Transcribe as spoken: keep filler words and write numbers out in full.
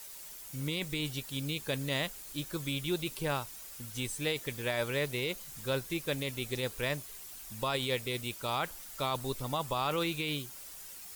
में बेयकीनी कन्नै इक वीडियो दिक्खेआ जिसलै इक ड्राइवरै दे गलती कन्नै डिग्गने परैंत्त ब्हाई अड्डे दी कार्ट काबू थमां बाह्‌र होई गेई।